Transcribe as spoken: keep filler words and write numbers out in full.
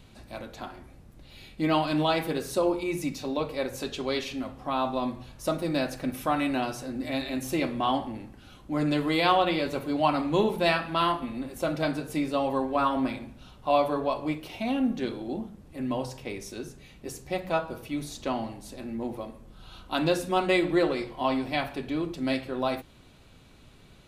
at a time. You know, in life it is so easy to look at a situation, a problem, something that's confronting us and, and, and see a mountain, when the reality is if we want to move that mountain, sometimes it seems overwhelming. However, what we can do in most cases is pick up a few stones and move them. On this Monday, really, all you have to do to make your life